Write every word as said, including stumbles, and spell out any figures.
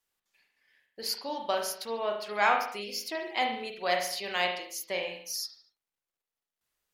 The school bus toured throughout the Eastern and Midwest United States.